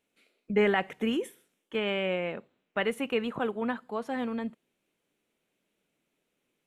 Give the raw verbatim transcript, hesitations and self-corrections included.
de la actriz que parece que dijo algunas cosas en una